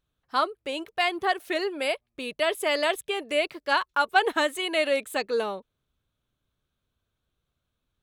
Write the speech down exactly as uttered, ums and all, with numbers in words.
हम pink panther फिल्ममे Peter सेलर्सकेँ देखि कऽ अपन हँसी नहि रोकि सकलहुँ।